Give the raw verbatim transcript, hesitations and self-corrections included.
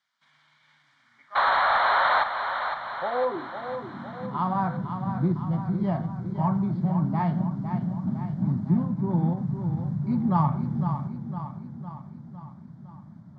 Our, our this material condition life is due to ignorance.